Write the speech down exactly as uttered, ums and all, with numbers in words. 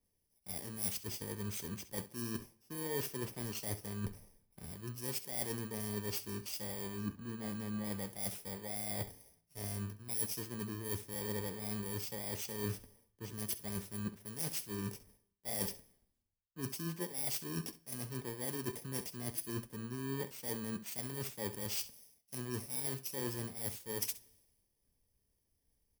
uh, in Master Seven since, but the heroes for the twenty-second, uh, we just got a new banner this week, so we, we won't know more about that for a while, and March is going to be here for a little bit longer, so I'll save this next point for, for next week, but we teased it last week, and I think we're ready to commit to next week, the new segment, Feminist Focus, and we have chosen our first